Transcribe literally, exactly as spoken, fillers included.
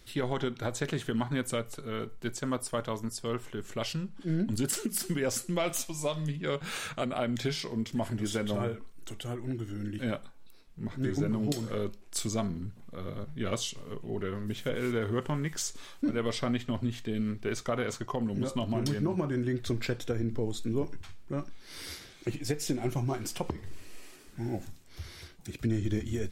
hier heute tatsächlich, wir machen jetzt seit äh, Dezember zweitausendzwölf Flaschen mhm. und sitzen zum ersten Mal zusammen hier an einem Tisch und machen das die Sendung. Total, total ungewöhnlich. Ja, machen nee, die Sendung äh, zusammen. Äh, ja, oder Michael, der hört noch nichts, weil der wahrscheinlich noch nicht den, der ist gerade erst gekommen, du musst ja, nochmal den... noch mal den Link zum Chat dahin posten. So. Ja. Ich setze den einfach mal ins Topic. Oh. Ich bin ja hier der I